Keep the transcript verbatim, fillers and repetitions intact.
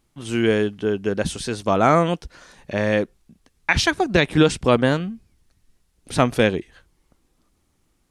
du, euh, de, de la saucisse volante. Euh, à chaque fois que Dracula se promène, ça me fait rire.